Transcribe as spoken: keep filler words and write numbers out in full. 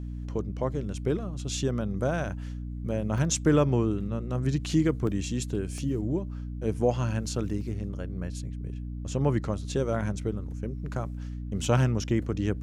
på den pågældende spiller, og så siger man, hvad, hvad når han spiller mod, når, når vi kigger på de sidste fire uger, øh, hvor har han så ligget hen rent matchningsmæssigt? Og så må vi konstatere, at hver gang han spiller nu femten kamp, jamen så er han måske på de her